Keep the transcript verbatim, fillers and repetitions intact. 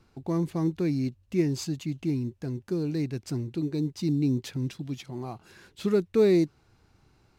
官方对于电视剧、电影等各类的整顿跟禁令层出不穷啊。除了对